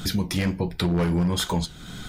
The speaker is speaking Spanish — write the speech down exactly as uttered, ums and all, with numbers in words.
Al mismo tiempo obtuvo algunos consejos